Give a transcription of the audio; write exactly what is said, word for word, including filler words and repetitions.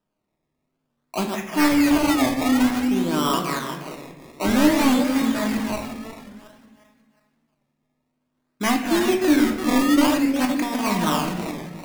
お使いになられますようお願いします。まちづくり専門家からの